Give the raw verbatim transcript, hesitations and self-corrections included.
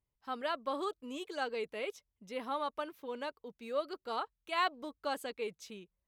हमरा बहुत नीक लगैत अछि जे हम अपन फोनक उपयोग कऽ कैब बुक कऽ सकैत छी।